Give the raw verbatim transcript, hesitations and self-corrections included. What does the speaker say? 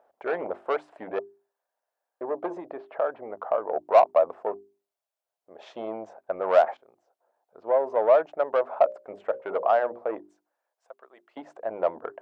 During the first few days, they were busy discharging the cargo brought by the float, the machines, and the rations, as well as a large number of huts constructed of iron plates, separately pieced and numbered.